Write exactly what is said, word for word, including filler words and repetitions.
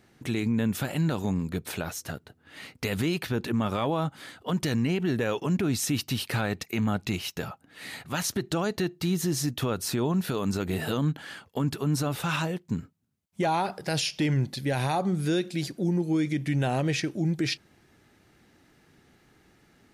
grundlegenden Veränderungen gepflastert. Der Weg wird immer rauer und der Nebel der Undurchsichtigkeit immer dichter. Was bedeutet diese Situation für unser Gehirn und unser Verhalten? Ja, das stimmt. Wir haben wirklich unruhige, dynamische, unbestimmte